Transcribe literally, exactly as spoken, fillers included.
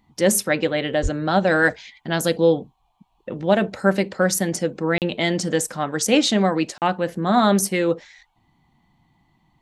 dysregulated as a mother. And I was like, well, what a perfect person to bring into this conversation where we talk with moms who